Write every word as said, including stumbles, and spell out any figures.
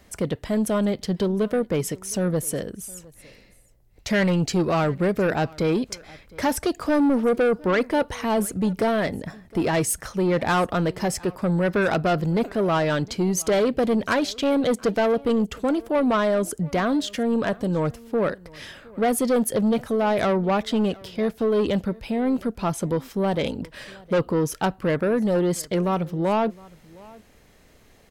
depends on it to deliver basic services. Turning to our river update, Kuskokwim River breakup has begun. The ice cleared out on the Kuskokwim River above Nikolai on Tuesday, but an ice jam is developing twenty-four miles downstream at the North Fork. Residents of Nikolai are watching it carefully and preparing for possible flooding. Locals upriver noticed a lot of log